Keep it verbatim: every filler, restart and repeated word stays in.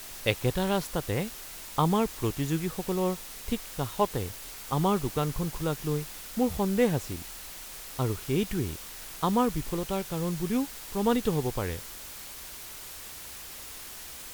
একেটা ৰাস্তাতে আমাৰ প্ৰতিযোগীসকলৰ ঠিক কাষতে আমাৰ দোকানখন খোলাক লৈ মোৰ সন্দেহ আছিল আৰু সেইটোৱেই আমাৰ বিফলতাৰ কাৰণ বুলিও প্ৰমাণিত হ'ব পাৰে।